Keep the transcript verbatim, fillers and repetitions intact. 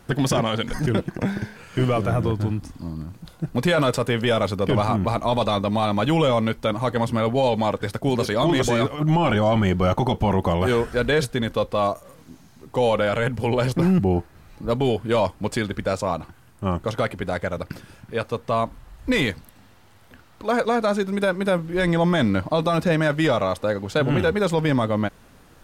kun mä sanoin sen. Kyllä. Hyvältähän tuo tuntuu. No, no. Mutta hienoa, että saatiin vieraan, että vähän, vähän avataan tätä maailmaa. Jule on nyt hakemassa meille Walmartista kultaisia amiiboja. Mario amiiboja koko porukalle. Joo, ja Destiny tota, koodeja Red Bulleista. Mm. Buu. Ja buu, joo, mutta silti pitää saada, ah. koska kaikki pitää kerätä. Ja tota, niin. Lähdetään siitä, miten, miten jengillä on mennyt. Aloitetaan nyt hei meidän vieraasta, eikä kun Seppo, mm. miten, miten sulla on viime aikoina mennyt?